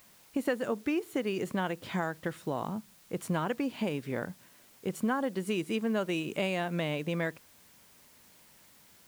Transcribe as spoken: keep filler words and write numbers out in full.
He says obesity is not a character flaw. It's not a behavior. It's not a disease, even though the A M A, the American